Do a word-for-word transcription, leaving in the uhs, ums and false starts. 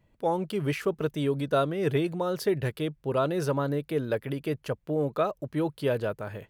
पोंग की विश्व प्रतियोगिता में रेगमाल से ढके पुराने ज़माने के लकड़ी के चप्पूओं का उपयोग किया जाता है।